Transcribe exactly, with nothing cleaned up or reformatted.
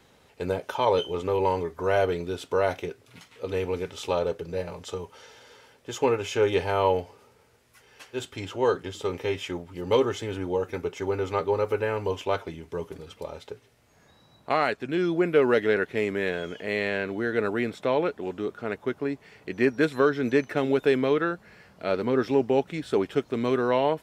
and that collet was no longer grabbing this bracket, enabling it to slide up and down. So just wanted to show you how this piece worked, just so in case your, your motor seems to be working but your window's not going up and down, most likely you've broken this plastic. Alright, the new window regulator came in and we're going to reinstall it. We'll do it kind of quickly. It did. This version did come with a motor. Uh, the motor's a little bulky, so we took the motor off